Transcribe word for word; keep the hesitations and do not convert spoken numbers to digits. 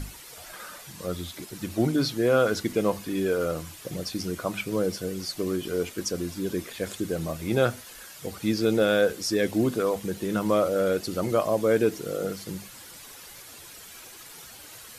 Also es gibt die Bundeswehr, es gibt ja noch die, äh, damals hießen die Kampfschwimmer, jetzt ist es, glaube ich, äh, spezialisierte Kräfte der Marine. Auch die sind äh, sehr gut, auch mit denen haben wir äh, zusammengearbeitet. Äh, sind